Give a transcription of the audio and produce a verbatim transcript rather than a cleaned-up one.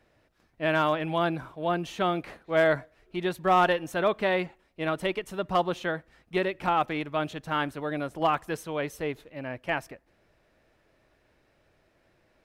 you know, in one one chunk where he just brought it and said, okay, you know, take it to the publisher, get it copied a bunch of times, and we're going to lock this away safe in a casket.